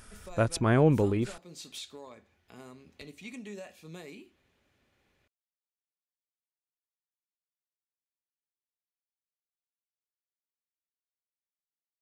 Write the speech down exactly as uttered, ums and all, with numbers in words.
That's my own belief. Thumbs up and subscribe. Um, and if you can do that for me,